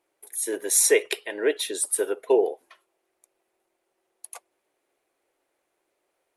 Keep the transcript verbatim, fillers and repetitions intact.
to the sick and riches to the poor.